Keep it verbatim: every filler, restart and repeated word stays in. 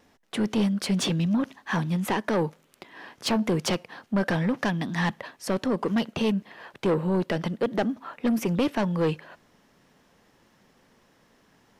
Chu Tiên chương chín mươi mốt, hảo nhân dã cầu. Trong tiểu trạch, mưa càng lúc càng nặng hạt, gió thổi cũng mạnh thêm. Tiểu Hôi toàn thân ướt đẫm, lông dính bết vào người.